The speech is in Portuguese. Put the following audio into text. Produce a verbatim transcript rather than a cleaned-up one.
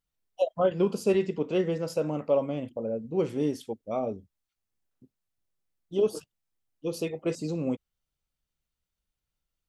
Mas luta seria tipo três vezes na semana, pelo menos, tá ligado? Duas vezes, se for o caso. E eu, sei- eu sei que eu preciso muito.